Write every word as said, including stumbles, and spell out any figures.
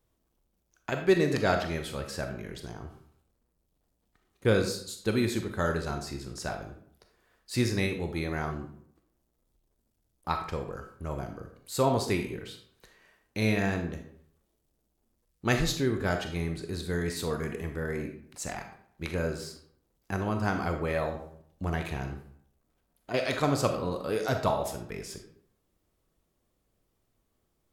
I've been into gacha games for like seven years now. Because W Supercard is on season seven. Season eight will be around October, November. So almost eight years. And my history with gacha games is very sordid and very sad. Because on the one time I wail when I can. I, I call myself a, a dolphin, basically.